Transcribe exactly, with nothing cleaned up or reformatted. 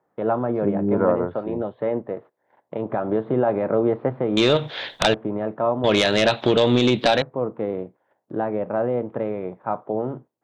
que la mayoría sí, que mueren son sí. inocentes. En cambio, si la guerra hubiese seguido, al fin y al cabo morían eran puros militares, porque la guerra de entre Japón